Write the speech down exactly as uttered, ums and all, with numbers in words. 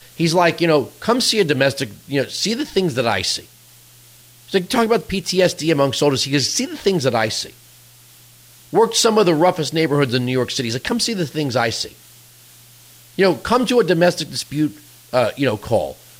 He's like, you know, come see a domestic, you know, see the things that I see. He's like, talking about P T S D among soldiers. He goes, see the things that I see. Worked some of the roughest neighborhoods in New York City. He's like, come see the things I see. You know, come to a domestic dispute, uh, you know, call.